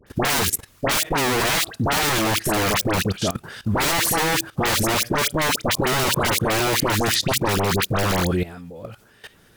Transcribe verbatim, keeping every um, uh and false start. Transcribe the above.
Nézd! Megpróbált, bármelyik pontosan. Valószínű, ha az megtartod, akkor nem akarok elérkezni, és kipörlődött a memóriámból.